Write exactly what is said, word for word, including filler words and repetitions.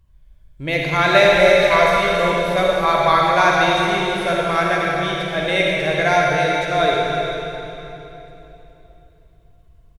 मेघालय मे खासी लोकसभ आ बांग्लादेशी मुसलमानक बीच अनेक झगड़ा भेल छै।